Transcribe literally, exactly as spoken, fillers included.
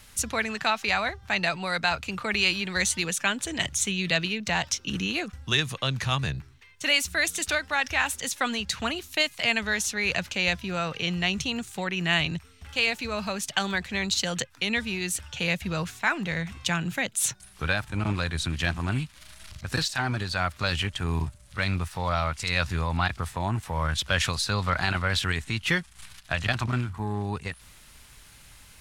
Supporting the Coffee Hour. Find out more about Concordia University, Wisconsin at c u w dot e d u. Live uncommon. Today's first historic broadcast is from the twenty-fifth anniversary of K F U O in nineteen forty-nine. K F U O host Elmer Knernschild interviews K F U O founder John Fritz. Good afternoon, ladies and gentlemen. At this time, it is our pleasure to bring before our K F U O microphone for a special silver anniversary feature a gentleman who it